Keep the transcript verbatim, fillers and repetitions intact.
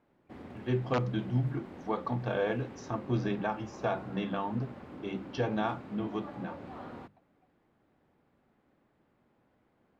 L'épreuve de double voit quant à elle s'imposer Larisa Neiland et Jana Novotná.